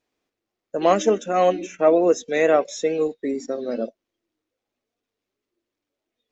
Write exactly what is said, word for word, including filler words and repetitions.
The Marshalltown shovel is made of a single piece of metal.